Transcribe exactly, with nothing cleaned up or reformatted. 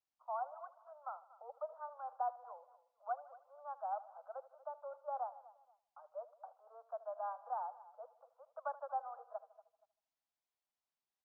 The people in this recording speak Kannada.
ಹಾಲಿವುಡ್ ಸಿನಿಮಾ ಓಪನ್ಹೈಮರ್ದಾಗಿರೋ ಒಂದು ಸೀನಾಗ ಭಗವದ್ಗೀತಾ ತೋರ್ಸ್ಯಾರ. ಅದೆಷ್ಟ್ ಅತಿರೇಕತದ ಅಂದ್ರ ಕೆಟ್ಟ ಸಿಟ್ಟು ಬರ್ತದ ನೋಡಿದ್ರ.